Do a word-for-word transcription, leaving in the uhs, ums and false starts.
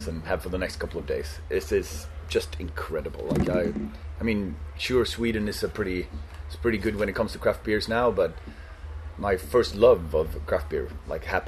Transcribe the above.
and have for the next couple of days. This is just incredible. Like I, I mean, sure, Sweden is a pretty, it's pretty good when it comes to craft beers now, but my first love of craft beer like happened